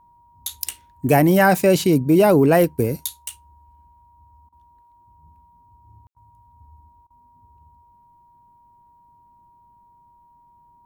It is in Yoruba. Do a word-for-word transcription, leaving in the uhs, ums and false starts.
Ganiya fẹ́ ṣe ìgbéyàwó láìpẹ́.